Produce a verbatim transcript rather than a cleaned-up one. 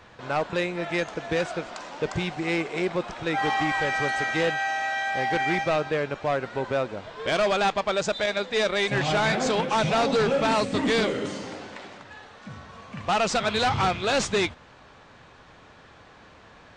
Now playing against the best of the P B A, able to play good defense once again. And good rebound there in the part of Bobelga. Pero wala pa pala sa penalty, Rainer shines, so another foul to give para sa kanila unless they